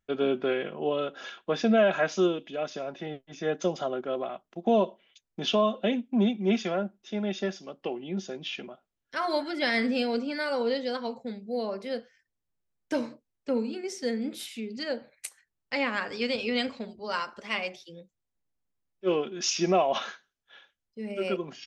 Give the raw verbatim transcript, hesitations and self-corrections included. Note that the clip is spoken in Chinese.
对对对，我我现在还是比较喜欢听一些正常的歌吧。不过你说，哎，你你喜欢听那些什么抖音神曲吗？啊，我不喜欢听，我听到了我就觉得好恐怖哦，就抖抖音神曲，这，哎呀，有点有点恐怖啦，不太爱听。就洗脑，就各对种。